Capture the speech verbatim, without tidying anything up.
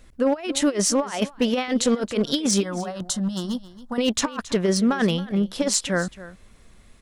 The way to his life began to look an easier way to me when he talked of his money and kissed her.